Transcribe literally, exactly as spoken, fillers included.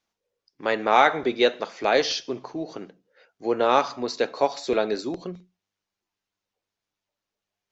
Mein Magen begehrt nach Fleisch und Kuchen, wonach muss der Koch so lange suchen?